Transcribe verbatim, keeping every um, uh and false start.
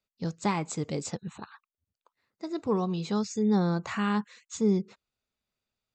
又再次被惩罚。但是普罗米修斯呢，他是